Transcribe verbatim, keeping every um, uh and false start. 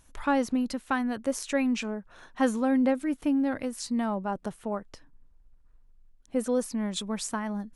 surprised me to find that this stranger has learned everything there is to know about the fort." His listeners were silent.